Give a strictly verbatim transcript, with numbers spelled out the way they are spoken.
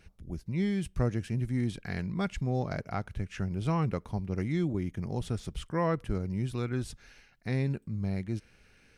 with news, projects, interviews, and much more at architecture and design dot com dot a u, where you can also subscribe to our newsletters and magazines.